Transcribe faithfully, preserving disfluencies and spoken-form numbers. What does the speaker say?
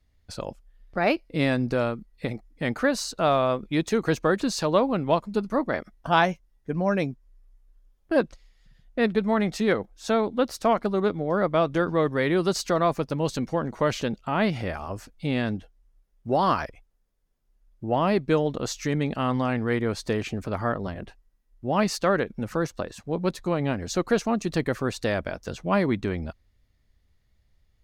myself. Right. And uh, and, and Chris, uh, you too, Chris Burgess, hello and welcome to the program. Hi. Good morning. Good. And good morning to you. So let's talk a little bit more about Dirt Road Radio. Let's start off with the most important question I have, and why? Why build a streaming online radio station for the Heartland? Why start it in the first place? What, what's going on here? So Chris, why don't you take a first stab at this? Why are we doing that?